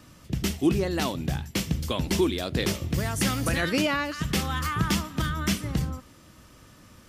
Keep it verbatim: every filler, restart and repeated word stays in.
Julia en la Onda, con Julia Otero. Buenos días.